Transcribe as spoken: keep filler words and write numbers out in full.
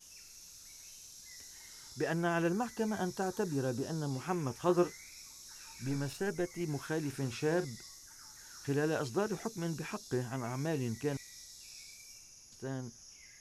بأن على المحكمة أن تعتبر بأن محمد خضر بمثابة مخالف شاب خلال إصدار حكم بحقه عن أعمال كان